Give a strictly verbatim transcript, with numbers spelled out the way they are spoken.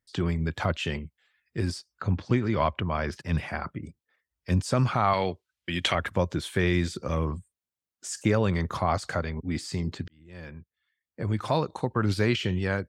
doing the touching is completely optimized and happy. And somehow you talked about this phase of scaling and cost cutting we seem to be in, and we call it corporatization, yet